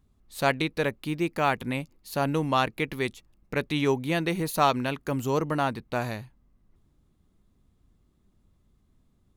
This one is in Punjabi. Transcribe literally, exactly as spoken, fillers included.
ਸਾਡੀ ਤਰੱਕੀ ਦੀ ਘਾਟ ਨੇ ਸਾਨੂੰ ਮਾਰਕੀਟ ਵਿੱਚ ਪ੍ਰਤੀਯੋਗੀਆਂ ਦੇ ਹਿਸਾਬ ਨਾਲ ਕਮਜ਼ੋਰ ਬਣਾ ਦਿੱਤਾ ਹੈ।